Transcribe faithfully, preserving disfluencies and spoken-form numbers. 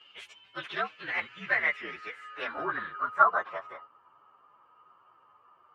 Ik geloof in een übernatürliches, Dämonen- und Zauberkräfte.